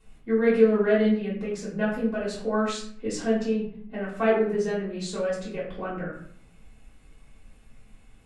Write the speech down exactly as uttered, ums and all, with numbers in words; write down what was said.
Your regular Red Indian thinks of nothing but his horse, his hunting, and a fight with his enemies so as to get plunder.